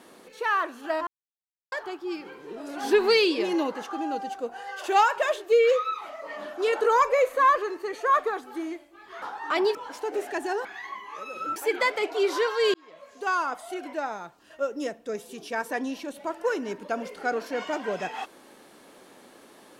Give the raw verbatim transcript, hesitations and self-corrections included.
Сейчас же. Такие живые. Минуточку, минуточку. Что жди? Не трогай саженцы, что жди? Они... Что ты сказала? Всегда такие живые. Да, всегда. Нет, то есть сейчас они еще спокойные, потому что хорошая погода.